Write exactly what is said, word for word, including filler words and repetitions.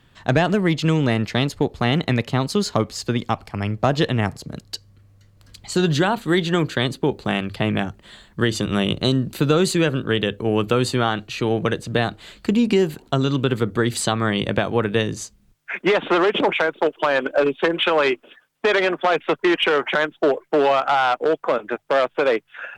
about the Regional Land Transport Plan and the Council's hopes for the upcoming budget announcement. So the draft Regional Transport Plan came out recently, and for those who haven't read it or those who aren't sure what it's about, could you give a little bit of a brief summary about what it is? Yes, the Regional Transport Plan is essentially setting in place the future of transport for uh, Auckland, for our city.